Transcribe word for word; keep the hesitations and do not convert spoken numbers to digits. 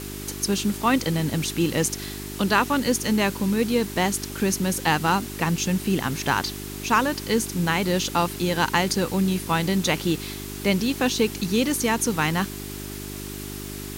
zwischen FreundInnen im Spiel ist. Und davon ist in der Komödie Best Christmas Ever ganz schön viel am Start. Charlotte ist neidisch auf ihre alte Uni-Freundin Jackie, denn die verschickt jedes Jahr zu Weihnachten